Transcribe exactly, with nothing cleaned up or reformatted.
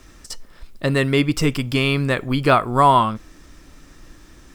and then maybe take a game that we got wrong